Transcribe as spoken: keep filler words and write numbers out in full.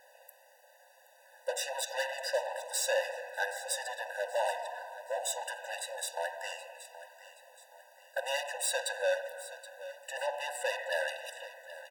But she was greatly troubled at the saying, and considered in her mind what sort of greeting this might be. And the angel said to her, "Do not be afraid, Mary,